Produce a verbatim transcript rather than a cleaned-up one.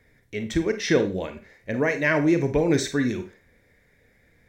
into a chill one. And right now we have a bonus for you.